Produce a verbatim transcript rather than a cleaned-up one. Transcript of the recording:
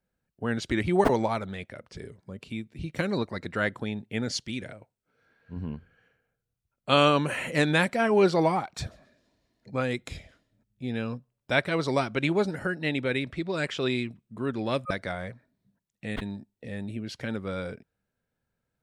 wearing a Speedo. He wore a lot of makeup too. Like he he kind of looked like a drag queen in a Speedo. Mm-hmm. Um, and that guy was a lot. Like, you know, that guy was a lot, but he wasn't hurting anybody. People actually grew to love that guy, and and he was kind of a